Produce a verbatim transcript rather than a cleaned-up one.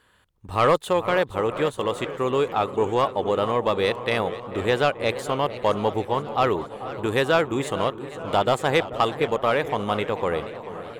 ভাৰত চৰকাৰে ভাৰতীয় চলচ্চিত্ৰলৈ আগবঢ়োৱা অৱদানৰ বাবে তেওঁক দুহেজাৰ এক চনত পদ্মভূষণ আৰু দুহেজাৰ দুই চনত দাদাচাহেব ফাল্কে বঁটাৰে সন্মানিত কৰে।